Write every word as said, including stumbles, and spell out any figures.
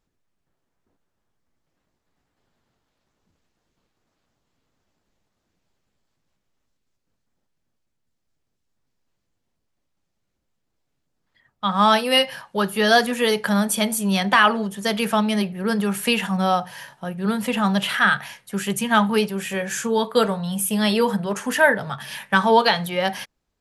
啊，因为我觉得就是可能前几年大陆就在这方面的舆论就是非常的，呃，舆论非常的差，就是经常会就是说各种明星啊，也有很多出事儿的嘛。然后我感觉